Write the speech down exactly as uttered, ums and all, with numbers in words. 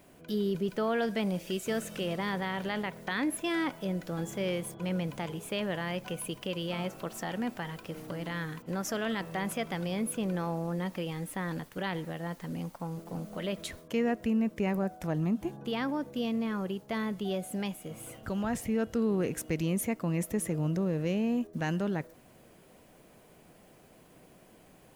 y vi todos los beneficios que era dar la lactancia, entonces me mentalicé, ¿verdad?, de que sí quería esforzarme para que fuera no solo lactancia también, sino una crianza natural, ¿verdad?, también con, con colecho. ¿Qué edad tiene Tiago actualmente? Tiago tiene ahorita diez meses. ¿Cómo ha sido tu experiencia con este segundo bebé dando lactancia?